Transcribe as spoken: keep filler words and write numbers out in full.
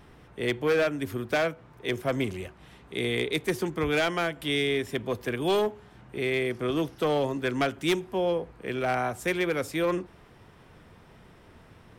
eh, puedan disfrutar en familia. Eh, este es un programa que se postergó, eh, producto del mal tiempo en la celebración